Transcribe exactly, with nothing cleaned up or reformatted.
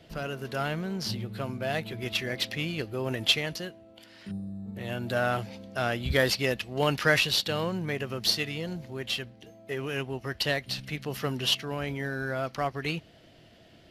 Out of the diamonds, you'll come back, you'll get your X P, you'll go and enchant it, and uh, uh, you guys get one precious stone made of obsidian, which it, it will protect people from destroying your uh, property.